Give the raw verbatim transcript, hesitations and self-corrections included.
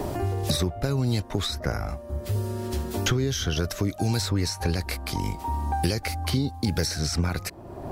zupełnie pusta. Czujesz, że twój umysł jest lekki, lekki i bez zmartwień.